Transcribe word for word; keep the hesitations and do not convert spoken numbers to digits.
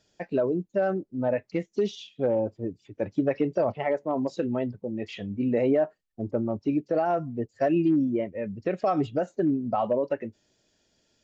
لو انت ما ركزتش في, في, في تركيزك انت، وفي حاجه اسمها ماسل مايند كونكشن، دي اللي هي انت لما بتيجي بتلعب بتخلي يعني بترفع مش بس بعضلاتك انت،